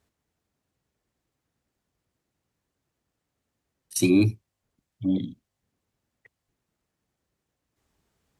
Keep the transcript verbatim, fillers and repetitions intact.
Sim. E